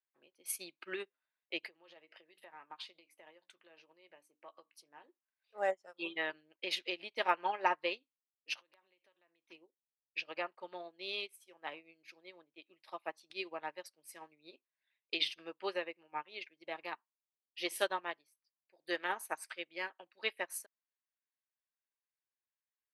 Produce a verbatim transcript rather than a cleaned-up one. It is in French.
Mais tu sais, s'il pleut et que moi j'avais prévu de faire un marché de l'extérieur toute la journée, bah, c'est pas optimal. Ouais, j'avoue. Et, hem, et je et littéralement la veille, je regarde l'état de la météo, je regarde comment on est, si on a eu une journée où on était ultra fatigué ou à l'inverse qu'on s'est ennuyé et je me pose avec mon mari et je lui dis: «Bah, regarde, j'ai ça dans ma liste. Pour demain, ça se ferait bien, on pourrait faire ça».